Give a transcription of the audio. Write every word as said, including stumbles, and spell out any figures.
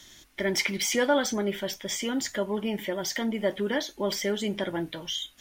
Transcripció de les manifestacions que vulguin fer les candidatures o els seus interventors.